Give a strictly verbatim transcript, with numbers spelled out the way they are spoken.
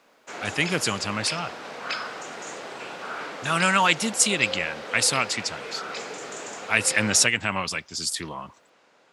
I think that's the only time I saw it. No, no, no. I did see it again. I saw it two times. I, and the second time I was like, this is too long.